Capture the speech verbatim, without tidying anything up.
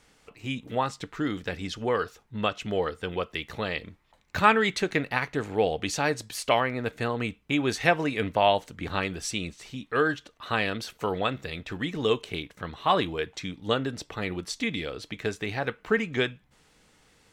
He wants to prove that he's worth much more than what they claim. Connery took an active role. Besides starring in the film, he, he was heavily involved behind the scenes. He urged Hyams, for one thing, to relocate from Hollywood to London's Pinewood Studios because they had a pretty good